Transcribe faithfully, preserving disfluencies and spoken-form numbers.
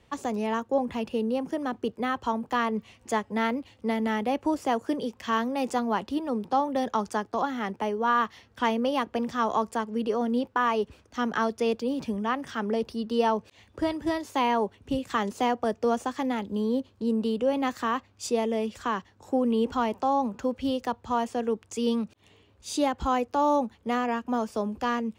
สัญลักษณ์วงไทเทเนียมขึ้นมาปิดหน้าพร้อมกันจากนั้นนานาได้พูดแซวขึ้นอีกครั้งในจังหวะที่หนุ่มโต้งเดินออกจากโต๊ะอาหารไปว่าใครไม่อยากเป็นข่าวออกจากวิดีโอนี้ไปทำเอาเจนี่ถึงด้านขำเลยทีเดียวเพื่อนเพื่อนแซวพี่ขันแซวเปิดตัวซะขนาดนี้ยินดีด้วยนะคะเชียร์เลยค่ะคู่นี้พลอยโต้งทูพีกับพลอยสรุปจริงเชียร์พลอยโต้งน่ารักเหมาะสมกัน